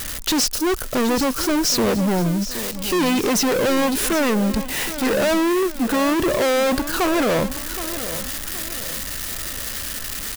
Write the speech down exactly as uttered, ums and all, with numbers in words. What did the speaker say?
Just look a little closer at him. He is your old friend, your own good old Carl.